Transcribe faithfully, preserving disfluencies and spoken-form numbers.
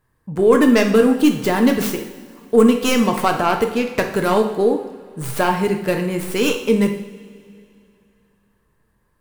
board ممبروں کی جانب سے ان کے مفادات کے ٹکراؤ کو ظاہر کرنے سے ان